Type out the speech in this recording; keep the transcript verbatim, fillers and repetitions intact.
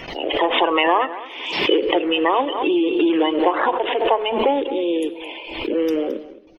esa enfermedad eh, terminal y, y lo encaja perfectamente y,